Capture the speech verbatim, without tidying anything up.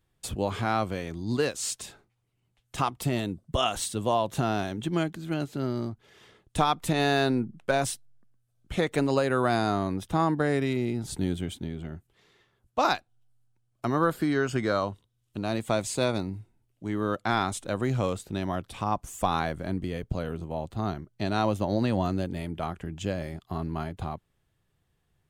We'll have a list, top ten busts of all time. Jamarcus Russell, top ten best pick in the later rounds. Tom Brady, snoozer, snoozer. But I remember a few years ago in ninety-five point seven, we were asked, every host, to name our top five N B A players of all time. And I was the only one that named Doctor J on my top